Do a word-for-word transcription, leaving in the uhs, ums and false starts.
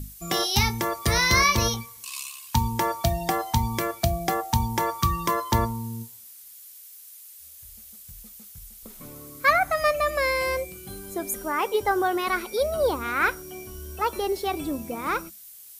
Subscribe di tombol merah ini ya. Like dan share juga